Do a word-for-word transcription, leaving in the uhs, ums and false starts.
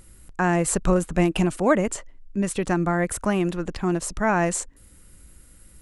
"I suppose the bank can afford it," Mister Dunbar exclaimed with a tone of surprise.